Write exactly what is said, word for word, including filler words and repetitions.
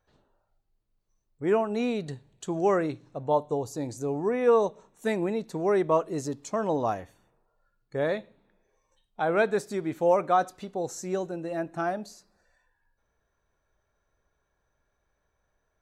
We don't need to worry about those things. The real thing we need to worry about is eternal life. Okay? I read this to you before. God's people sealed in the end times.